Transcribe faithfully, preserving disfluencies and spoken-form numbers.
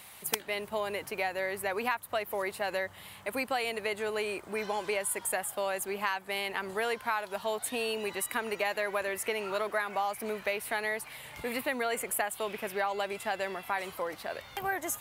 We've been pulling it together is that we have to play for each other. If we play individually, we won't be as successful as we have been. I'm really proud of the whole team. We just come together, whether it's getting little ground balls to move base runners. We've just been really successful because we all love each other and we're fighting for each other. We're just